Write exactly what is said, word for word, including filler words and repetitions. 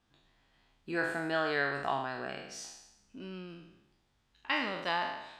You are familiar with all my ways. Mm. I love that.